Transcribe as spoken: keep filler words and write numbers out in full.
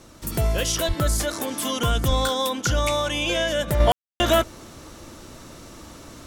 عشقت مثل خون تو رگام جاریه